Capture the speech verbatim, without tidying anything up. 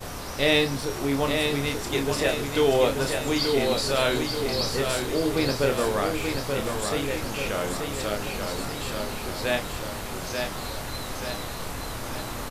and we want and we need to get this out the door this weekend, so it's all been a bit of a rush. You can see that in the show. So Zach, Zach.